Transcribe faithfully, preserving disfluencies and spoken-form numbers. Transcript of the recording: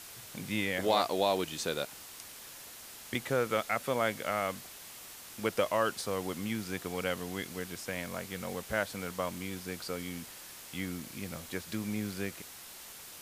Yeah. Why? Why would you say that? Because uh, I feel like uh, with the arts or with music or whatever, we, we're just saying like, you know, we're passionate about music, so you, you, you know, just do music,